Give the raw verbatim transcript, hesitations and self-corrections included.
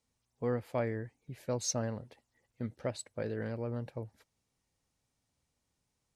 O'er a fire he fell silent, impressed by their elemental.